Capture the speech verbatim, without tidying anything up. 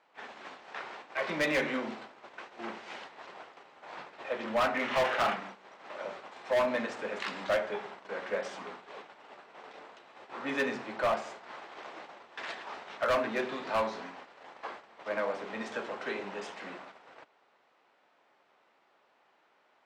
I think many of you have been wondering how come a foreign minister has been invited to address you. The reason is because around the year two thousand, when I was a Minister for Trade Industry,